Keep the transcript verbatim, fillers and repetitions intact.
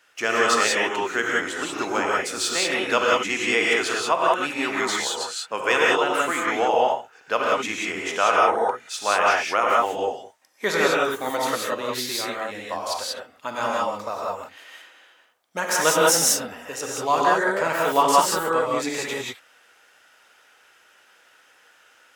Generous annual contributors lead the way in sustaining W G B H as a public media resource, available and free to all. W G B H dot org slash Ralph Lowell. Here's another performance from W C R in Boston. I'm Alan McClellan. Max Levinson is a blogger, kind of philosopher about music education.